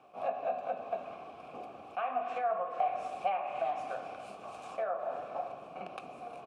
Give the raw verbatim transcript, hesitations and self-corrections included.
I'm a terrible tax, tax master. Terrible.